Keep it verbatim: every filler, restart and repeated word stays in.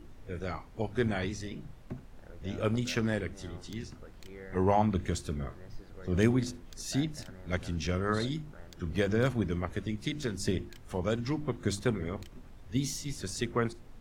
that are organizing the omnichannel activities around the customer. So they will sit, like in January, together with the marketing teams and say, for that group of customers, this is a sequence